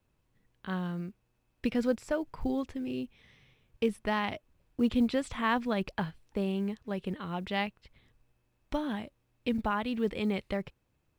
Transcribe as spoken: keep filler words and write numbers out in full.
Um, because what's so cool to me is that we can just have like a thing, like an object, but embodied within it, there